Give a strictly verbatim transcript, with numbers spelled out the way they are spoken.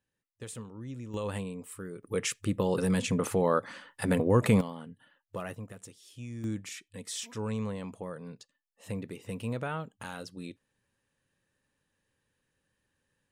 There's some really low-hanging fruit, which people, as I mentioned before, have been working on. But I think that's a huge and extremely important thing to be thinking about as we